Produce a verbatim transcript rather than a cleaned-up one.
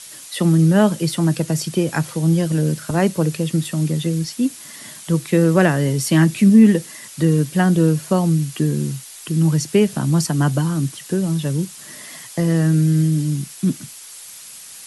sur mon humeur et sur ma capacité à fournir le travail pour lequel je me suis engagée aussi. Donc euh, voilà, c'est un cumul de plein de formes de, de non-respect. Enfin, moi, ça m'abat un petit peu, hein, j'avoue. Euh...